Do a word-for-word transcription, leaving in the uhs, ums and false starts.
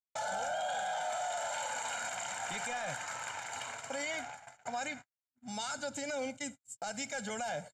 ये क्या है? अरे हमारी माँ जो थी ना, उनकी शादी का जोड़ा है।